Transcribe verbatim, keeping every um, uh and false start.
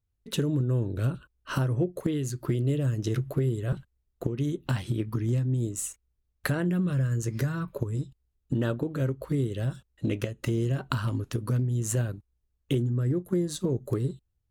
kiro munonga hariho okwezi kwine erangi erikwera kuri ahaiguru y'amaizi kandi amaranzi gaakwe nago garikwera nigateera aha mutwe gw'amaizi ago. Enyuma y'okwezi okwe